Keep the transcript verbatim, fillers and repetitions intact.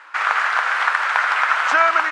Germany